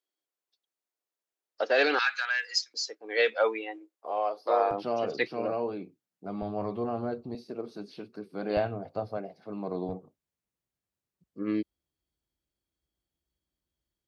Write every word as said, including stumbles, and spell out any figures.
تقريبا عدى عليا الاسم بس كان غايب قوي يعني. اه شهر شهر قوي لما مارادونا مات، ميسي لبس تيشيرت الفريان واحتفل احتفال مارادونا. امم